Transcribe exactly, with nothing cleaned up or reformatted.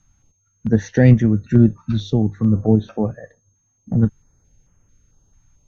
The stranger withdrew the sword from the boy's forehead, and the